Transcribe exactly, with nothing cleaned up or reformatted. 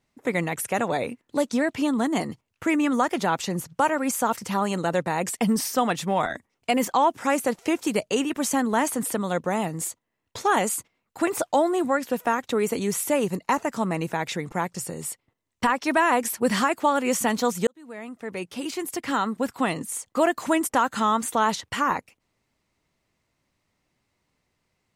for your next getaway, like European linen, premium luggage options, buttery soft Italian leather bags, and so much more. And is all priced at fifty to eighty percent less than similar brands. Plus, Quince only works with factories that use safe and ethical manufacturing practices. Pack your bags with high-quality essentials you'll be wearing for vacations to come with Quince. Go to quince.com slash pack